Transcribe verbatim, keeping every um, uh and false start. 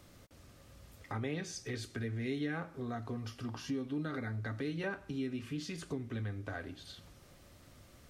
A més, es preveia la construcció d'una gran capella i edificis complementaris.